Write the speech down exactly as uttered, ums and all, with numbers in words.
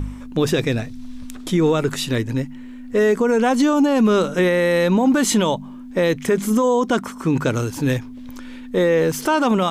申し訳ない、気を悪くしないでね。えー、これラジオネーム、えー、紋別市の、えー、鉄道オタクくんからですね、えー、スターダムの